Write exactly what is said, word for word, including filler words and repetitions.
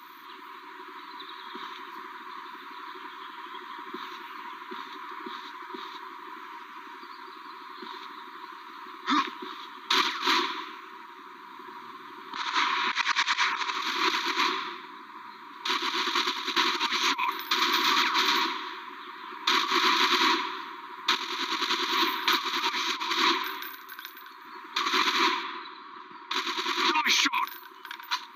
Shot!